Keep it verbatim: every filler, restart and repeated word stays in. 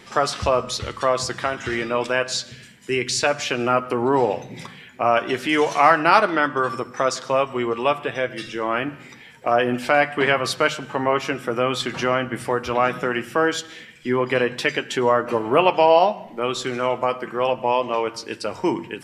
press clubs across the country, you know that's the exception, not the rule. Uh, if you are not a member of the press club, we would love to have you join. Uh, in fact, we have a special promotion for those who join before July thirty-first. You will get a ticket to our Gorilla Ball. Those who know about the Gorilla Ball know it's, it's a hoot. It's